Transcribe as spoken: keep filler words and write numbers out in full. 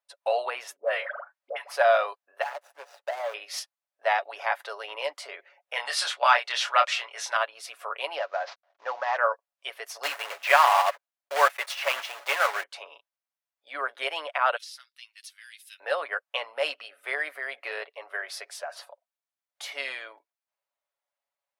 It's always there. And so that's the space that we have to lean into. And this is why disruption is not easy for any of us, no matter if it's leaving a job or if it's changing dinner routine. You are getting out of something that's very familiar and may be very, very good and very successful to